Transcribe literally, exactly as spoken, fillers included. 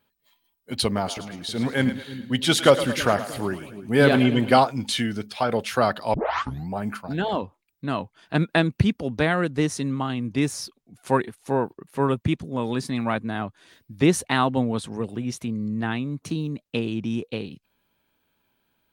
it's a masterpiece. And and we just got through track three. We haven't yeah. even gotten to the title track of Minecraft. No, no. And and people bear this in mind. This for for for the people who are listening right now, this album was released in nineteen eighty-eight.